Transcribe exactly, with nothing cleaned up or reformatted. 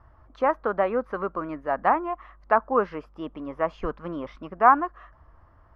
Часто удается выполнить задание в такой же степени за счет внешних данных,